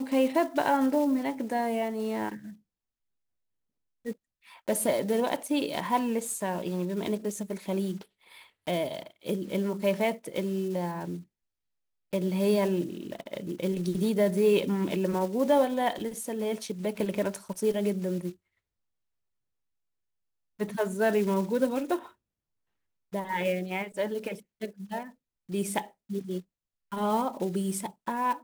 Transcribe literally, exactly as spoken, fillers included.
مكيفات بقى عندهم هناك ده يعني. بس دلوقتي هل لسه يعني بما انك لسه في الخليج، آه، ال- المكيفات ال- اللي هي ال- ال- الجديدة دي م- اللي موجودة، ولا لسه اللي هي الشباك اللي كانت خطيرة جدا دي؟ بتهزري، موجودة برضه؟ ده يعني عايز اقول لك الشباك ده بيسقع لي. اه وبيسقع